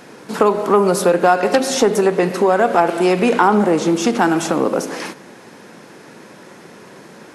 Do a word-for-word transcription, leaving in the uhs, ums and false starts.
პროგნოზს ვერ გააკეთებს, შეძლებენ თუ არა პარტიები ამ რეჟიმში თანამშრომლობას.